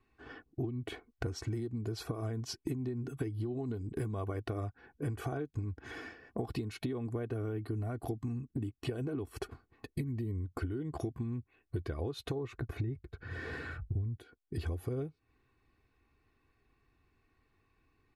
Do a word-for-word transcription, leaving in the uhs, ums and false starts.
und das Leben des Vereins in den Regionen immer weiter entfalten. Auch die Entstehung weiterer Regionalgruppen liegt ja in der Luft. In den Klöngruppen wird der Austausch gepflegt und ich hoffe,